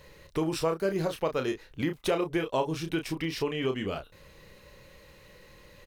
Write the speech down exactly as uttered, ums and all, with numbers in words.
তবু সরকারি হাসপাতালে লিফট চালকদের অঘোষিত ছুটি শনি রবিবার।